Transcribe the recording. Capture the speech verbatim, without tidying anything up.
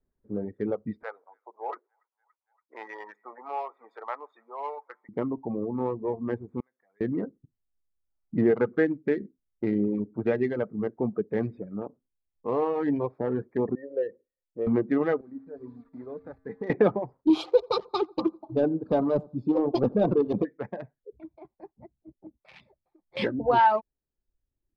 manejé la pista de fútbol. Eh, estuvimos mis hermanos y yo practicando como unos dos meses en una academia y de repente, eh, pues ya llega la primera competencia, ¿no? Ay, no sabes qué horrible. Me metí una goliza de veintidós a cero. Ya jamás quisieron volver a regresar. Ya no, Wow.